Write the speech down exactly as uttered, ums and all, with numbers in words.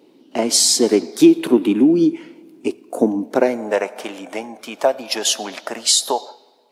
essere dietro di Lui e comprendere che l'identità di Gesù il Cristo